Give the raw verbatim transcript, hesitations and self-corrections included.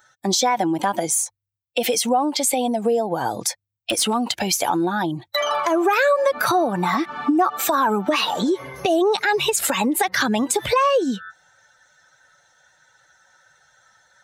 and share them with others. If it's wrong to say in the real world, it's wrong to post it online. Around the corner, not far away, Bing and his friends are coming to play.